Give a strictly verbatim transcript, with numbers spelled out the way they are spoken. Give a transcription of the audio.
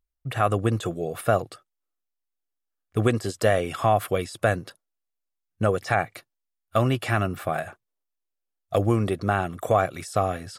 but how the Winter War felt. The winter's day halfway spent. No attack, only cannon fire. A wounded man quietly sighs.